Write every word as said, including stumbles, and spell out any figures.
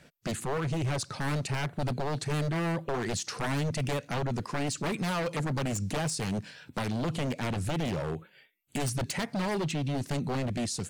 before he has contact with the goaltender or is trying to get out of the crease? Right now, everybody's guessing by looking at a video. Is the technology, do you think, going to be sufficient